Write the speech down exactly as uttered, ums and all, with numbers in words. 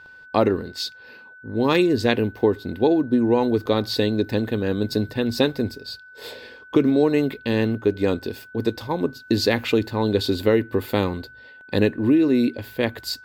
utterance. Why is that important? What would be wrong with God saying the Ten Commandments in ten sentences? Good morning and good Yontif. What the Talmud is actually telling us is very profound, and it really affects